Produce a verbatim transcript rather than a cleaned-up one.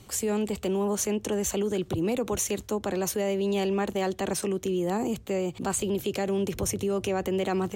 de este nuevo centro de salud, el primero, por cierto, para la ciudad de Viña del Mar de alta resolutividad. Este va a significar un dispositivo que va a atender a más de